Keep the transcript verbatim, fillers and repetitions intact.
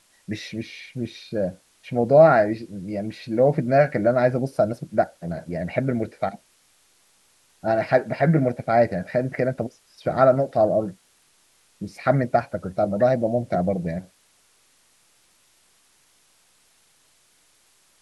مش مش مش مش موضوع مش يعني مش اللي هو في دماغك اللي انا عايز ابص على الناس، لا انا يعني بحب المرتفعات. انا حب- بحب المرتفعات، يعني تخيل كده انت بص في اعلى نقطه على الارض، والسحاب من تحتك وبتاع، الموضوع هيبقى ممتع برضه يعني.